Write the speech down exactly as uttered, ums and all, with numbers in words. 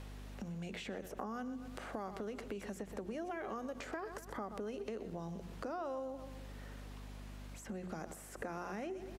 And we make sure it's on properly, because if the wheels aren't on the tracks properly, it won't go. So we've got sky,